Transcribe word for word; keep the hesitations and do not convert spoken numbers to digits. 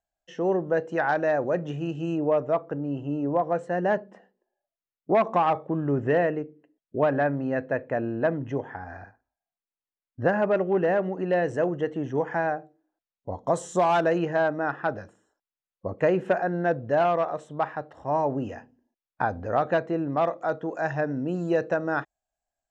الشربة على وجهه وذقنه وغسلته. وقع كل ذلك ولم يتكلم جحا. ذهب الغلام إلى زوجة جحا وقص عليها ما حدث، وكيف أن الدار أصبحت خاوية. أدركت المرأة أهمية ما